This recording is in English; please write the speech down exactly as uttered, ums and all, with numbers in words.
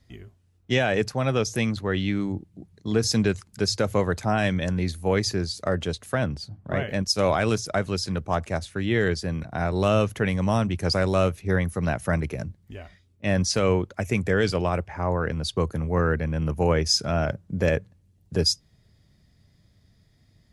you. Yeah, it's one of those things where you listen to the stuff over time, and these voices are just friends, right? right. And so I listen, I've listened to podcasts for years, and I love turning them on because I love hearing from that friend again. Yeah. And so I think there is a lot of power in the spoken word and in the voice uh, that this